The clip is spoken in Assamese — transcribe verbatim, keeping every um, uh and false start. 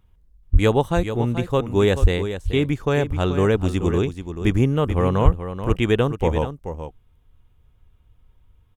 ব্যৱসায় কোন দিশত গৈ আছে সেই বিষয়ে ভালদৰে বুজিবলৈ বিভিন্ন ধৰণৰ প্ৰতিবেদন পঢ়ক।